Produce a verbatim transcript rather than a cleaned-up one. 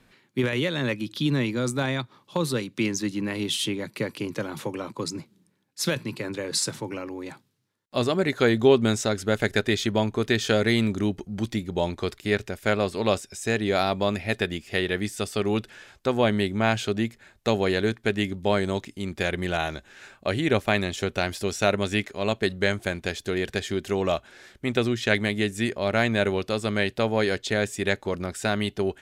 mivel jelenlegi kínai gazdája hazai pénzügyi nehézségekkel kénytelen foglalkozni. Szvetnik Endre összefoglalója. Az amerikai Goldman Sachs befektetési bankot és a Rain Group butikbankot kérte fel az olasz Serie A-ban hetedik helyre visszaszorult, tavaly még második, tavaly előtt pedig bajnok Inter Milán. A hír a Financial Times-tól származik, a lap egy benfentestől értesült róla. Mint az újság megjegyzi, a Ryanair volt az, amely tavaly a Chelsea rekordnak számító